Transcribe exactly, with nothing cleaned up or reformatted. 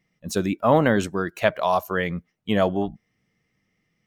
And so the owners were kept offering, you know, well,